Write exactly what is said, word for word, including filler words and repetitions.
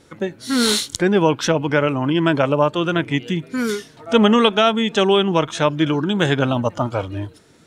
ਕਹਿੰਦੇ ਵਰਕਸ਼ਾਪ ਵਗੈਰਾ ਲਾਉਣੀ ਹੈ। ਮੈਂ ਗੱਲਬਾਤ ਉਹਦੇ ਨਾਲ ਕੀਤੀ ਤੇ ਮੈਨੂੰ ਲੱਗਾ ਵੀ ਚਲੋ ਇਹਨੂੰ ਵਰਕਸ਼ਾਪ ਦੀ ਲੋੜ ਨਹੀਂ, ਵੈਸੇ ਗੱਲਾਂ ਬਾਤਾਂ ਕਰਦੇ ਹਾਂ।